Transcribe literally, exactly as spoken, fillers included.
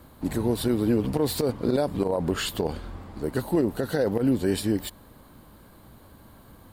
Никакого союза не было. Просто ляпнула бы что. Да какой, какая валюта, если